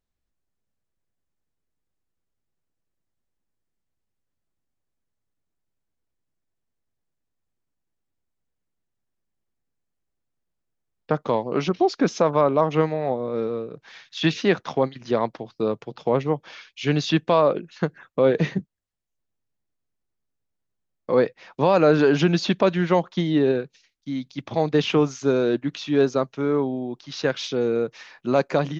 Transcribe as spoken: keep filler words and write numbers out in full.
D'accord. Je pense que ça va largement euh, suffire, trois mille dirhams pour, euh, pour trois jours. Je ne suis pas... Ouais, ouais. Voilà, je, je ne suis pas du genre qui, euh, qui, qui prend des choses euh, luxueuses un peu ou qui cherche euh, la qualité.